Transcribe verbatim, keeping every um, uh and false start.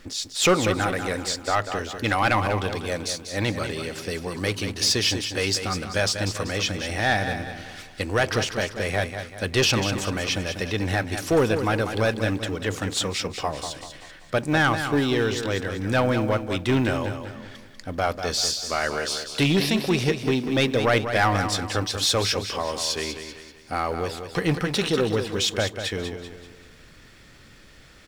It's certainly not against doctors. You know, I don't hold it against anybody if they were making decisions based on the best information they had, and in retrospect they had additional information that they didn't have before that might have led them to a different social policy. But now, three years later, knowing what we do know about this virus, do you think we hit, we made the right balance in terms of social policy, uh, with, in particular with respect to